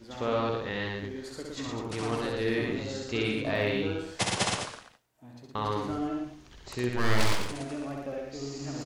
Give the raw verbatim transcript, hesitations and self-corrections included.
world, and what you want to do is dig a um two